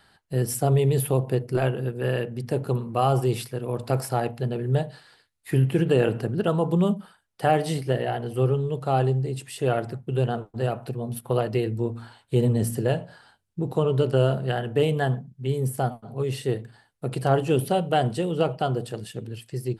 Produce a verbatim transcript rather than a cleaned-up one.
e, samimi sohbetler ve bir takım bazı işleri ortak sahiplenebilme kültürü de yaratabilir. Ama bunu tercihle, yani zorunluluk halinde hiçbir şey artık bu dönemde yaptırmamız kolay değil bu yeni nesile. Bu konuda da yani beynen bir insan o işi vakit harcıyorsa bence uzaktan da çalışabilir. Fizik